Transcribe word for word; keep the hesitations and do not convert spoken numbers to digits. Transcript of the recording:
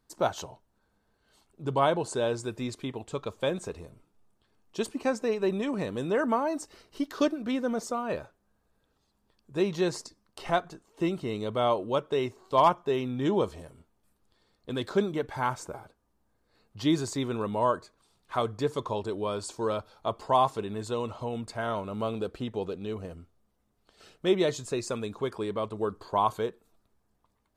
special. The Bible says that these people took offense at him just because they, they knew him. In their minds, he couldn't be the Messiah. They just kept thinking about what they thought they knew of him, and they couldn't get past that. Jesus even remarked how difficult it was for a, a prophet in his own hometown among the people that knew him. Maybe I should say something quickly about the word prophet.